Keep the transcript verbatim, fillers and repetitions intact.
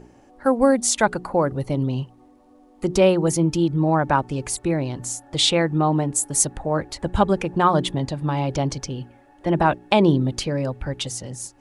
Her words struck a chord within me. The day was indeed more about the experience, the shared moments, the support, the public acknowledgement of my identity, than about any material purchases.